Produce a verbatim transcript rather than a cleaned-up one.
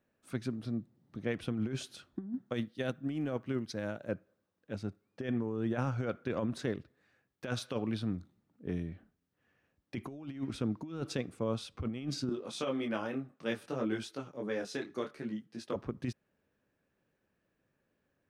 for eksempel sådan et begreb som lyst. Mm. Og jeg, min oplevelse er, at altså, den måde, jeg har hørt det omtalt, der står ligesom øh, det gode liv, som Gud har tænkt for os på den ene side, og så mine egne drifter og lyster, og hvad jeg selv godt kan lide, det står på de.